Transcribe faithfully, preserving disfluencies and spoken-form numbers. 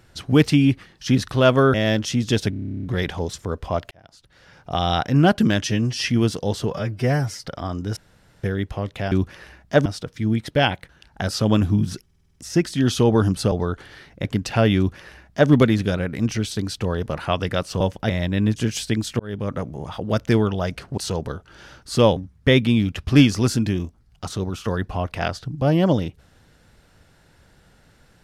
witty, she's clever, and she's just a great host for a podcast. Uh, and not to mention, she was also a guest on this very podcast a few weeks back. As someone who's six years sober himself, I can tell you, everybody's got an interesting story about how they got sober and an interesting story about what they were like sober. So, begging you to please listen to A Sober Story podcast by Emily.